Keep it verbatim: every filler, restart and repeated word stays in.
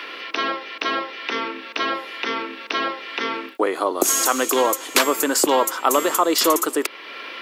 Wait, hold up. Time to glow up. Never finna slow up. I love it how they show up cause they